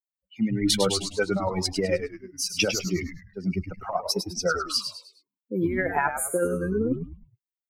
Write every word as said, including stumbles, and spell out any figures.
human resources doesn't always get its just due, doesn't get the props it deserves. You're absolutely